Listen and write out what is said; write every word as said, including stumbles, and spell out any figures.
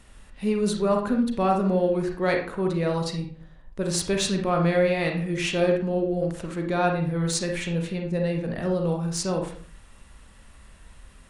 He was welcomed by them all with great cordiality, but especially by Marianne, who showed more warmth of regard in her reception of him than even Eleanor herself.